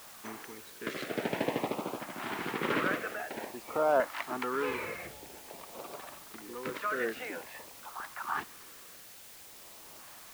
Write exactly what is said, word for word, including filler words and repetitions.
one twenty-six. He's cracked on the roof. Lower stairs.